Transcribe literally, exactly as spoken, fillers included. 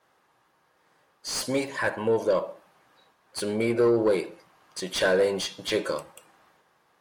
Smith had moved up to middleweight to challenge Jacob.